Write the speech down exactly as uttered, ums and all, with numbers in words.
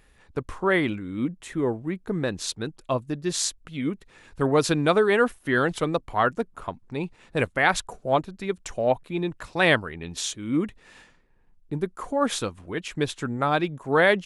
the prelude to a recommencement of the dispute, there was another interference on the part of the company, and a vast quantity of talking and clamoring ensued, in the course of which Mister Noddy gradually